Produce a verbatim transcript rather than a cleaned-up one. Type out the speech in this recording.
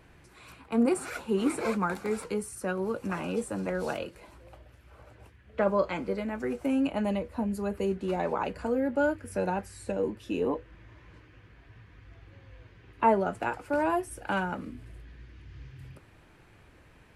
And this case of markers is so nice, and they're like double-ended and everything. And then it comes with a D I Y color book, so that's so cute. I love that for us. Um,